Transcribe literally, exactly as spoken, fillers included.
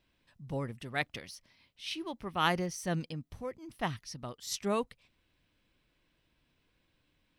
Board of Directors. She will provide us some important facts about stroke